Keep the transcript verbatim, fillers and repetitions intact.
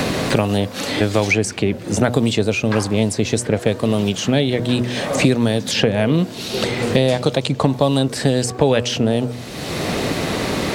strony wałbrzyskiej, znakomicie zresztą rozwijającej się strefy ekonomicznej, jak i firmy trzy M, jako taki komponent społeczny